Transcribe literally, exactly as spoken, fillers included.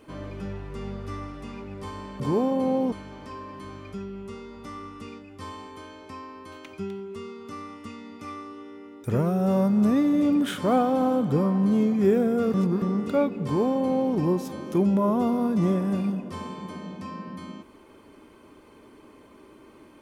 Goal! Странным шагом неверным, как голос в тумане,